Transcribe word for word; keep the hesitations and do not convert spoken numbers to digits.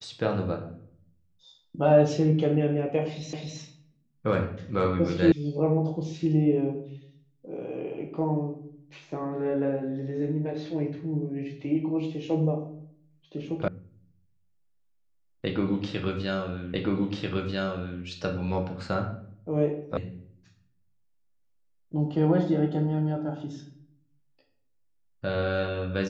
Supernova. Bah, c'est le Kamehameha Père fils. fils. Ouais, bah oui, Parce bah, qu'il est vraiment trop stylé. euh, euh, quand putain, la- la- les animations et tout, euh, j'étais gros, j'étais chaud de barre. J'étais choqué. et Gogo qui revient, euh, et Gogo qui revient euh, juste un moment pour ça. Ouais. Ouais. Donc, euh, ouais, je dirais Kamehameha Père fils. Euh, vas-y.